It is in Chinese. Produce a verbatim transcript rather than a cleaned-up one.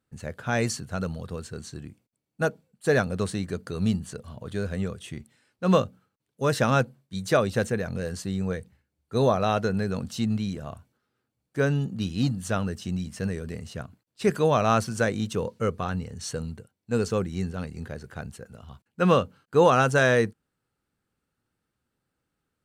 才开始他的摩托车之旅。那这两个都是一个革命者，我觉得很有趣。那么我想要比较一下这两个人，是因为格瓦拉的那种经历啊，跟李应章的经历真的有点像。切格瓦拉是在一九二八年生的，那个时候李应章已经开始看诊了哈。那么格瓦拉在